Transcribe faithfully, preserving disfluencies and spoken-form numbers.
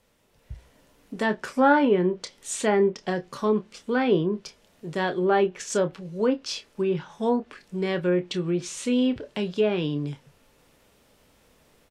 The client sent a complaint, the likes of which we hope never to receive again.